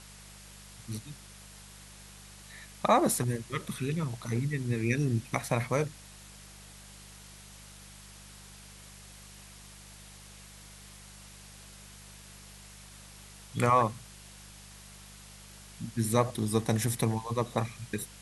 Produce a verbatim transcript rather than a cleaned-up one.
بالظبط. اه بس برضه خلينا واقعيين ان الريال مش في احسن احواله. اه بالظبط بالظبط، انا شفت الموضوع ده بصراحه.